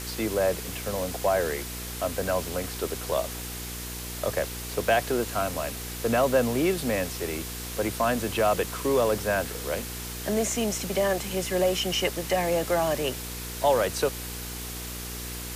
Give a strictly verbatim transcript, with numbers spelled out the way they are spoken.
C-led internal inquiry on Bennell's links to the club. Okay, so back to the timeline. Bennell then leaves Man City, but he finds a job at Crewe Alexandra, right? And this seems to be down to his relationship with Dario Gradi. All right, so